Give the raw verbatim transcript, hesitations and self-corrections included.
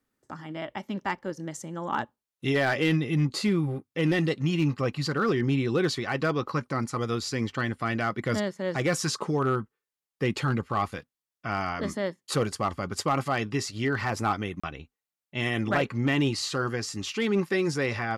behind it. I think that goes missing a lot. Yeah, and, and two, and then needing, like you said earlier, media literacy. I double clicked on some of those things trying to find out because this is, I guess this quarter they turned a profit. Um, this is, so did Spotify, but Spotify this year has not made money. And right. like many service and streaming things, they have